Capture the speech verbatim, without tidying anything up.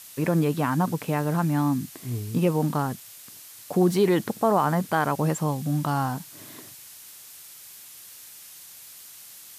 이런 얘기 안 하고 계약을 하면 음. 이게 뭔가 고지를 똑바로 안 했다라고 해서 뭔가